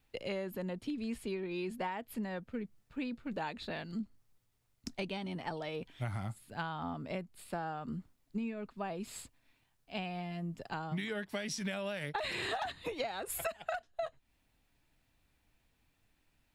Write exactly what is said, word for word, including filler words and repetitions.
is in a T V series that's in a pre- pre-production, again in L A. Uh-huh. Um, it's um, New York Vice. And um, New York Vice in L A. Yes.